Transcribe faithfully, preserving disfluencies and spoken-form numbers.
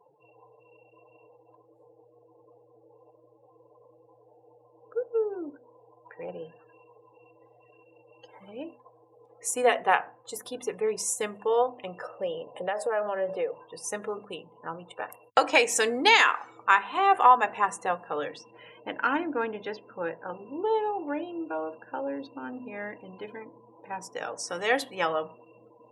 Woo! Pretty. Okay. See that? That just keeps it very simple and clean. And that's what I want to do. Just simple and clean. And I'll meet you back. Okay, so now I have all my pastel colors. And I'm going to just put a little rainbow of colors on here in different pastels. So there's yellow.